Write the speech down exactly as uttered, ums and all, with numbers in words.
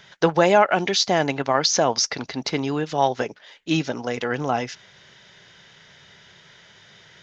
the way our understanding of ourselves can continue evolving, even later in life.